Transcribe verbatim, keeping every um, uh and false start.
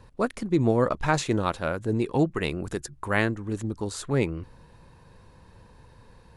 What could be more appassionata than the opening with its grand rhythmical swing?